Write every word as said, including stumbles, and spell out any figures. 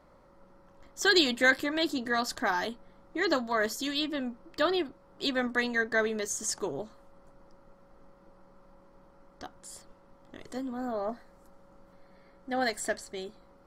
So do you, jerk. You're making girls cry. You're the worst. You even don't even even bring your grubby mitts to school. Dots. Alright then, well, no one accepts me.